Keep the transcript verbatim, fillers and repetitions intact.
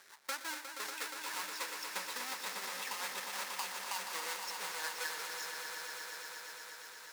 District councils continue to be in charge of identifying roads in their areas.